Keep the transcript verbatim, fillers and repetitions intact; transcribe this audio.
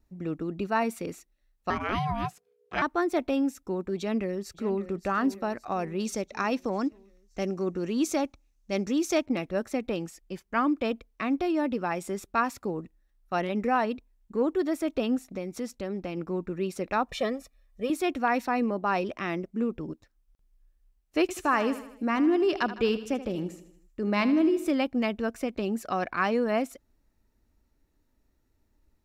Bluetooth devices. For iOS, tap on Settings, go to General, scroll to Transfer or Reset iPhone, then go to Reset, then Reset Network Settings. If prompted, enter your device's passcode. For Android, go to the Settings, then System, then go to Reset Options, Reset Wi-Fi Mobile and Bluetooth. Fix five. Manually update settings. To manually select network settings or iOS